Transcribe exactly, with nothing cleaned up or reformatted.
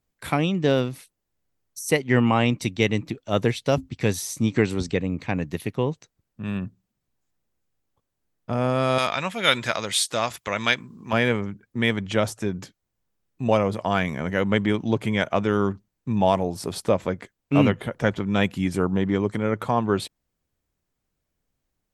kind of set your mind to get into other stuff because sneakers was getting kind of difficult? Mm. Uh, I don't know if I got into other stuff, but I might might have may have adjusted what I was eyeing. Like I might be looking at other models of stuff, like mm. other types of Nikes, or maybe looking at a Converse.